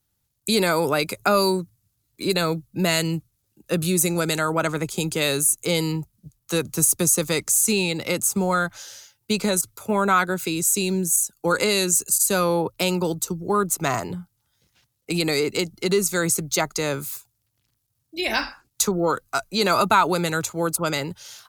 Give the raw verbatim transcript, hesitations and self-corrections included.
you know, like, oh, you know, men abusing women or whatever the kink is in the, the specific scene. It's more because pornography seems or is so angled towards men. You know, it, it, it is very subjective. Yeah. Toward, uh, you know, about women or towards women.